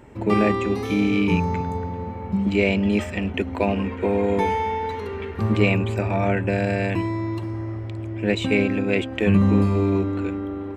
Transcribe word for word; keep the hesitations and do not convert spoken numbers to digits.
Cola Jokic, Giannis Antetokounmpo, James Harden, Russell Westbrook,